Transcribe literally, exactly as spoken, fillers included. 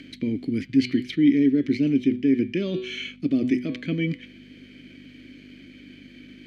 spoke with District three A Representative David Dill about the upcoming